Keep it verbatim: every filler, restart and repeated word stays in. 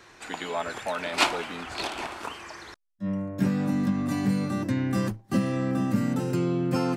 we do on our corn and soybeans.